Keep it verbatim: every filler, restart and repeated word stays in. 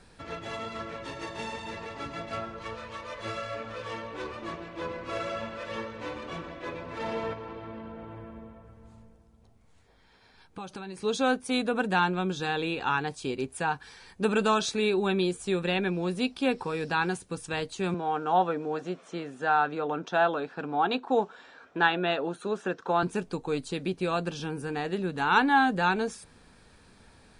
Poštovani slušalci, dobar dan vam želi Ana Ćirica. Dobrodošli u emisiju Vreme muzike koju danas posvećujemo novoj muzici za violončelo i harmoniku. Naime, u susret koncertu koji će biti održan za nedelju dana, danas